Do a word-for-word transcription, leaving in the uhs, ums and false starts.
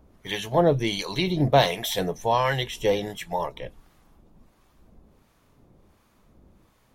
It is one of the leading banks in the foreign exchange market.